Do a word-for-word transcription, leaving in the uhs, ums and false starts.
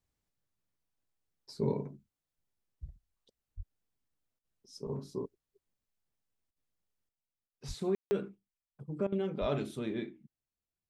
そう。そうそう。そういう、他になんかある、そういう